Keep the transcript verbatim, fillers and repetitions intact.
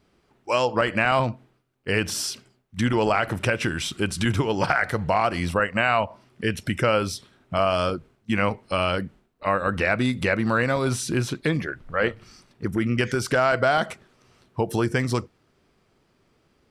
Well, right now, it's due to a lack of catchers. It's due to a lack of bodies. Right now, it's because, uh, you know, uh, our, our Gabby, Gabby Moreno is is injured, right? If we can get this guy back, hopefully things look